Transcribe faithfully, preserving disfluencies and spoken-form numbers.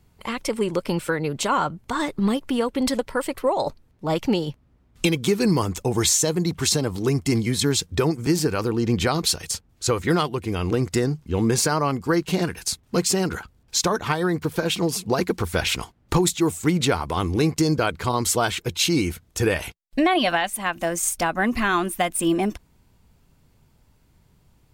actively looking for a new job, but might be open to the perfect role, like me. In a given month, over seventy percent of LinkedIn users don't visit other leading job sites. So if you're not looking on LinkedIn, you'll miss out on great candidates like Sandra. Start hiring professionals like a professional. Post your free job on linkedin dot com slash achieve today. Many of us have those stubborn pounds that seem impossible.